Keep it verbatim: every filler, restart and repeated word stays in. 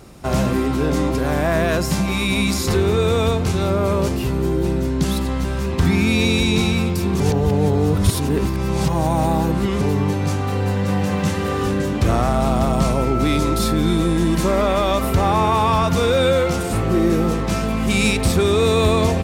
Silent as he stood accused, beaten, forced on, bowing to the Father's will, he took